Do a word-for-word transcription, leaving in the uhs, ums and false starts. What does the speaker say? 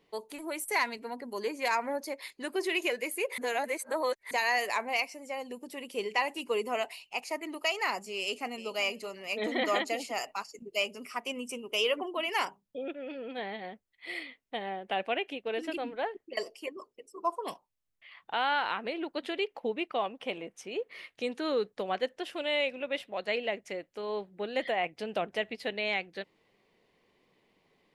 তো কি হয়েছে আমি তোমাকে বলি যে আমরা হচ্ছে লুকোচুরি খেলতেছি, ধরো হচ্ছে তো যারা আমরা একসাথে যারা লুকোচুরি খেলি তারা কি করি, ধরো একসাথে লুকাই না, যে এখানে লুকাই একজন, একজন দরজার সা- পাশে লুকাই, একজন খাটের নিচে লুকাই, এরকম করি না? হ্যাঁ, হ্যাঁ, হ্যাঁ, তারপরে কি তুমি করেছো কি তোমরা? খেল- খেলো খেলছো কখনো? আহ আমি লুকোচুরি খুবই কম খেলেছি, কিন্তু তোমাদের তো শুনে এগুলো বেশ মজাই লাগছে তো। বললে তো একজন দরজার পিছনে, একজন